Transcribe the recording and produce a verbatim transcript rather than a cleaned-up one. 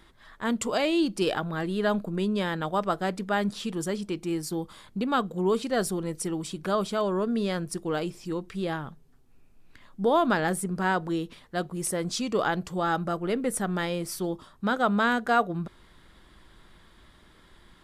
Anthu eighty amwalira nkumenyana kwa pakati pa ntchito za chitetezo ndi magulu ochita zionetsero ku chigawo cha Oromia mdziko la Ethiopia. Boma la Zimbabwe lagwiritsa ntchito anthu amba kulembetsa mayeso makamaka